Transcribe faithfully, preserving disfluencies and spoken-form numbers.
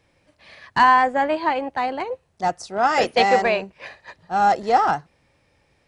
Uh, Zaliha in Thailand? That's right. Let's take and, a break. Uh, yeah.